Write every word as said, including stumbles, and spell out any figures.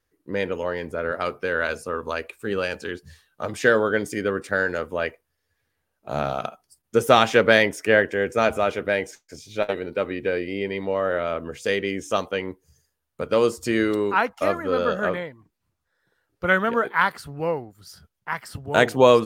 Mandalorians that are out there as sort of like freelancers. I'm sure we're going to see the return of like uh, the Sasha Banks character. It's not Sasha Banks because she's not even in the W W E anymore. Uh, Mercedes something. But those two. I can't remember the, her of, name. But I remember yeah. Axe Woves. Axe Woves. Axe Woves.